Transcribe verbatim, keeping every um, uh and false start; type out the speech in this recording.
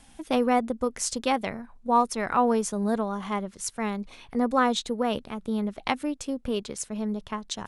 They read the books together, Walter always a little ahead of his friend, and obliged to wait at the end of every two pages for him to catch up.